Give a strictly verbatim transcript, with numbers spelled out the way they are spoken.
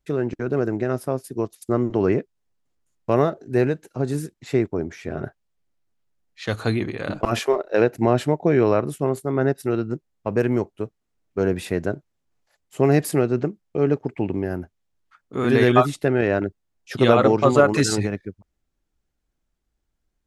yıl önce ödemedim genel sağlık sigortasından dolayı bana devlet haciz şey koymuş yani. Şaka gibi ya. Maaşıma evet maaşıma koyuyorlardı. Sonrasında ben hepsini ödedim. Haberim yoktu böyle bir şeyden. Sonra hepsini ödedim. Öyle kurtuldum yani. Bir de Öyle devlet ya, hiç demiyor yani. Şu kadar yarın borcum var bunu ödemene pazartesi. gerek yok.